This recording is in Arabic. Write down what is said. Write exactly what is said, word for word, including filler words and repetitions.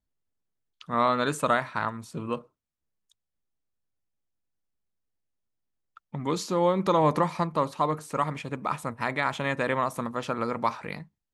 اه انا لسه رايح يا عم الصيف ده. بص، هو انت لو هتروح انت واصحابك الصراحه مش هتبقى احسن حاجه، عشان هي تقريبا اصلا ما فيهاش الا غير بحر يعني.